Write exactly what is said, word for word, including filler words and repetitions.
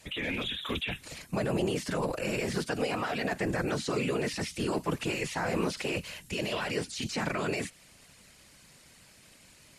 quienes nos escuchan. Bueno, ministro, eh, es usted muy amable en atendernos hoy lunes festivo porque sabemos que tiene varios chicharrones